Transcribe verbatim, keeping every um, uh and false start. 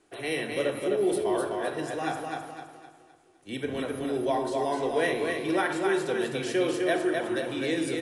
hand, but a fool's heart at his left. Even when a fool walks along the way, he lacks wisdom, and he shows everyone that he is a